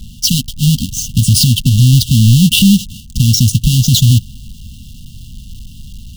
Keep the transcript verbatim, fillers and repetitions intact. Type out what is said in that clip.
Check edits. If the search begins from root chief, process the process will be